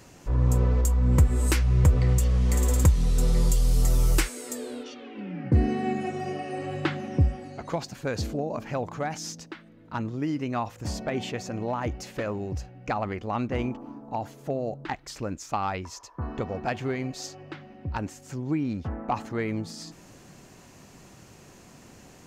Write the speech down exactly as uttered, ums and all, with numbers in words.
Across the first floor of Hillcrest and leading off the spacious and light-filled galleried landing are four excellent-sized double bedrooms and three bathrooms.